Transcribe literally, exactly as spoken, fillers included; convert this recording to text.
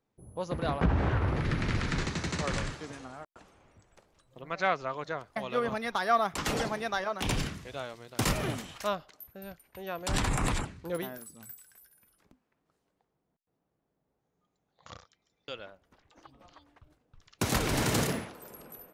我死不了了。二楼这边来二。我他妈这样子，然后这样。右边房间打药呢，右边房间打药呢。没打药，没打药。啊，等一下，等一下，没有。牛逼。这人。